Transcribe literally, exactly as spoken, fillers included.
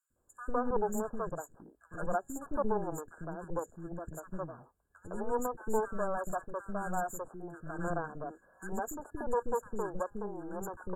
Toho dodnes vrací. Vrací se do Německa, kde dříve pracoval. V Německu se léta setkává se svým kamarádem. Nacisti do Čech začali Německo